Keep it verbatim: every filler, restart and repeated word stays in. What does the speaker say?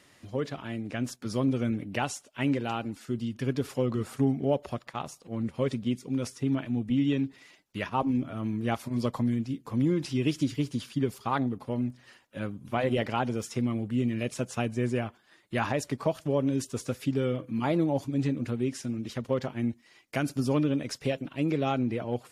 Heute einen ganz besonderen Gast eingeladen für die dritte Folge Floh im Ohr Podcast. Und heute geht es um das Thema Immobilien. Wir haben ähm, ja von unserer Community, Community richtig, richtig viele Fragen bekommen, äh, weil ja gerade das Thema Immobilien in letzter Zeit sehr, sehr ja, heiß gekocht worden ist, dass da viele Meinungen auch im Internet unterwegs sind. Und ich habe heute einen ganz besonderen Experten eingeladen, der auch